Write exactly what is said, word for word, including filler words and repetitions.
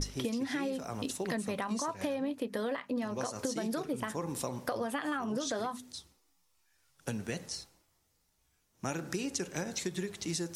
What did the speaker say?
khiến hay cần phải đóng góp thêm ấy, thì tớ lại nhờ cậu tư vấn giúp thì sao? Cậu có sẵn lòng giúp tớ không? Een wet, maar beter uitgedrukt is het